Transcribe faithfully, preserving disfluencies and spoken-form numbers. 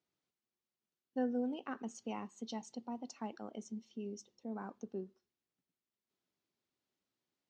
The lonely atmosphere suggested by the title is infused throughout the book.